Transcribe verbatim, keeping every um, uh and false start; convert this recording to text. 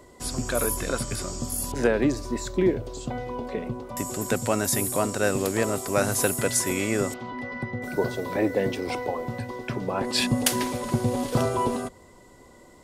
Son carreteras que son. There is this clearance. Okay. Si tú te pones en contra del gobierno, tú vas a ser perseguido. It was a very dangerous point. Too much.